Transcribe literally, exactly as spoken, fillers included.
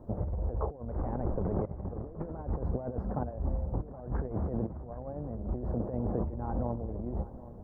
the core mechanics of the game. But Wager Mat just let us kind of get our creativity flowing and do some things that you're not normally used to.